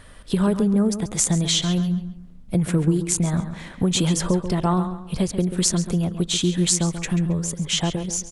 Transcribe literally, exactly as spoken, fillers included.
He hardly knows that the sun is shining, and for weeks now, when she has hoped at all, it has been for something at which she herself trembles and shudders.